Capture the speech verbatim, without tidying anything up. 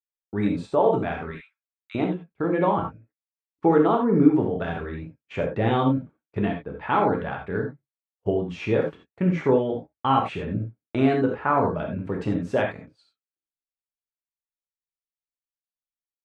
reinstall the battery, and turn it on. For a non-removable battery, shut down, connect the power adapter, hold Shift, Control, Option, and the power button for ten seconds.